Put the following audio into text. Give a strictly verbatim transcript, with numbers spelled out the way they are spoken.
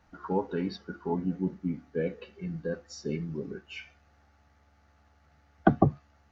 Four days before he would be back in that same village.